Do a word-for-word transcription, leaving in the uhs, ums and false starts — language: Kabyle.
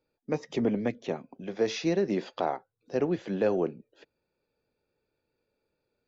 Ma tkemmlem akka, Lbacir ad yefqeɛ, terwi fell-awen.